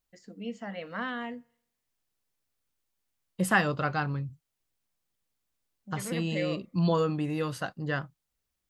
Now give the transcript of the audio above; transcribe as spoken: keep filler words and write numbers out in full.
de subir, sale mal. Esa es otra, Carmen. Yo creo que es peor. Así, modo envidiosa, ya.